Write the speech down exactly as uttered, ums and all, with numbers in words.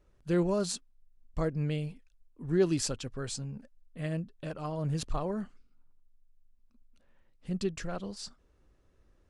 There was, pardon me, really such a person, and at all in his power? Hinted Traddles.